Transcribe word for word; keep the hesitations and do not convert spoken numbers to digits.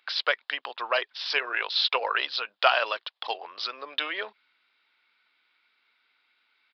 expect people to write serial stories or dialect poems in them, do you?